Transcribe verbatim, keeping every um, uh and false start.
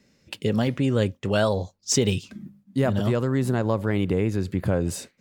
It might be like Dwell City. Yeah, but know? the other reason I love Rainy Days is because